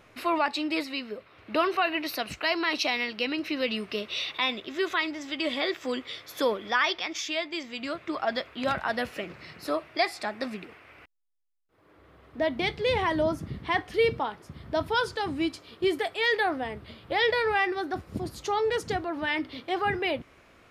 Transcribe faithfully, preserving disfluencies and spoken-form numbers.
for watching this video. Don't forget to subscribe my channel Gaming Fever U K, and if you find this video helpful, so like and share this video to other your other friends. So let's start the video. The Deathly Hallows have three parts, the first of which is the Elder Wand. Elder Wand was the strongest ever wand ever made.